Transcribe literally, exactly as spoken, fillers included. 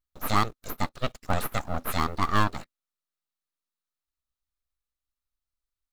Ozean ist der drittgrößte Ozean der Erde.